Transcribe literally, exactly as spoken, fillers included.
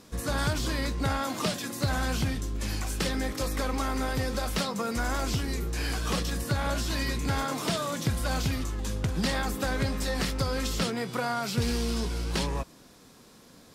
Жить нам хочется жить с теми, кто с кармана не достал бы ножи. Хочется жить, нам хочется жить. Не оставим тех, кто еще не прожил.